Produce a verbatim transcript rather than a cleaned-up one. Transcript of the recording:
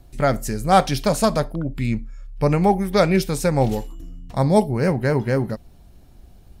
pravce. Znači šta sad da kupim? Pa ne mogu izgledati ništa sem ovog. A mogu, evo ga, evo ga, evo ga.